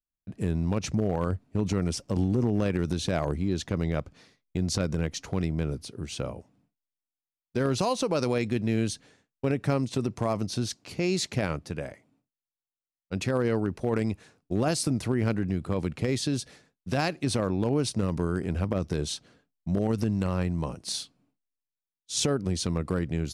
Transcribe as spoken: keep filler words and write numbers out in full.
and much more. He'll join us a little later this hour. He is coming up inside the next twenty minutes or so. There is also, by the way, good news when it comes to the province's case count today. Ontario reporting less than three hundred new COVID cases. That is our lowest number in, how about this, more than nine months. Certainly some great news